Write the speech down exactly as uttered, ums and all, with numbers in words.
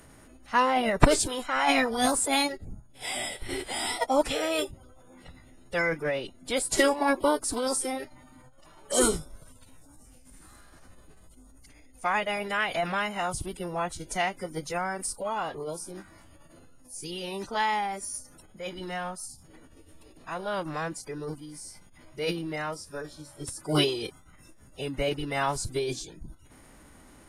Higher, push me higher, Wilson. Okay. Third grade. Just two more books, Wilson. Ugh. Friday night at my house, we can watch Attack of the Giant Squad, Wilson. See you in class, Baby Mouse. I love monster movies. Baby Mouse versus the Squid in Baby Mouse Vision.